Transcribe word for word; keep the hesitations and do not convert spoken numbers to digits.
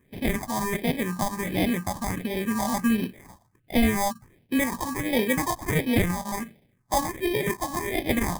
เห็นความไม่ได้เห็นความเดือดร้อนเห็นความเทที่มาพี่เออเรื่องความเป็นเรื่องก็ความเห็นมาเพราะว่าที่ความเห็นอ่ะ